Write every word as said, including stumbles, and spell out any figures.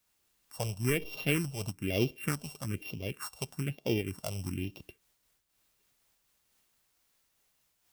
Von Werksteil wurde gleichzeitig eine zweckstockige Eiris angelegt.